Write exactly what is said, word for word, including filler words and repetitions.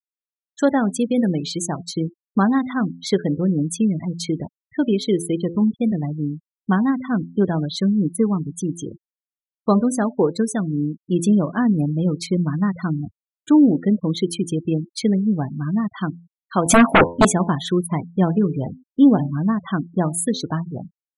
说到街边的美食小吃，麻辣烫是很多年轻人爱吃的，特别是随着冬天的来临，麻辣烫又到了生意最旺的季节。广东小伙周向明已经有二年没有吃麻辣烫了，中午跟同事去街边吃了一碗麻辣烫，好家伙，一小把蔬菜要六元，一碗麻辣烫要四十八元。